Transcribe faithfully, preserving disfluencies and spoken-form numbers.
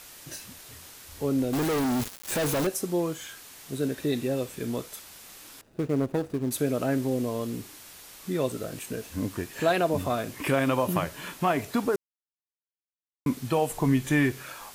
und äh, fest an Litzeburg sind eine kleine Jahre für Mod zweihundert Einwohner und wie ist es ein Schnitt? Okay. Klein aber fein. Klein aber fein. Mike, du bist im Dorfkomitee